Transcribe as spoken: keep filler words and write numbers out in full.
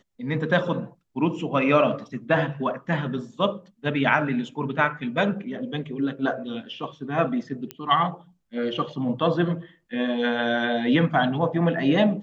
ان انت تاخد قروض صغيره تسدها في وقتها بالظبط، ده بيعلي السكور بتاعك في البنك. يعني البنك يقول لك لا ده الشخص ده بيسد بسرعه، آه، شخص منتظم، آه، ينفع ان هو في يوم من الايام